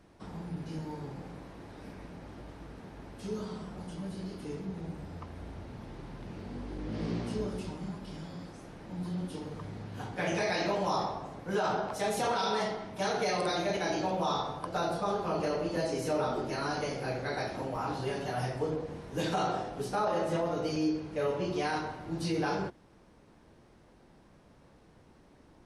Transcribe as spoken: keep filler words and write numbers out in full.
Ndio. Jua wachungaji wetu jua choma kia ông dân chủ. Cái cái cái công hòa, bây giờ sáng sáng lắm này, cái cái cái cái cái công hòa, toàn con còn cái bây giờ chỉ sáng lắm, cái cái cái cái cái công hòa, rồi cái là hạnh phúc. Giờ, Gustavo yang jauh tadi, kalau pikir uji lang.